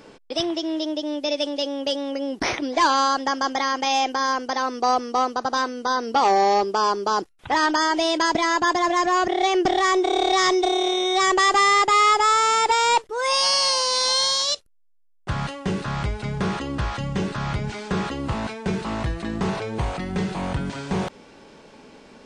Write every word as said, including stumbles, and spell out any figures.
Ding ding ding ding ding ding ding bing bing dum dum bum bum bum bum bum bum bum bum bum bum bum bum bum bum be ba bra ba bra bra bra rim bran ran ran ba ba ba ba